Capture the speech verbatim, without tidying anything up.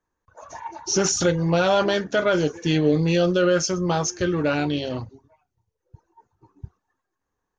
Es extremadamente radioactivo, un millón de veces más que el uranio.